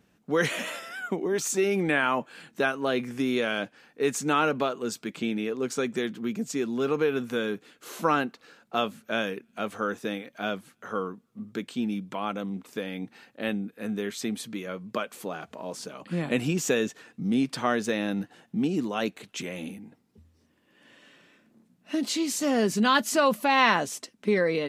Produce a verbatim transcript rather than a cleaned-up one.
we're we're seeing now that like the uh, it's not a buttless bikini. It looks like there we can see a little bit of the front of uh, of her thing of her bikini bottom thing, and and there seems to be a butt flap also. Yeah. And he says, "Me Tarzan, me like Jane." And she says, "Not so fast." Period.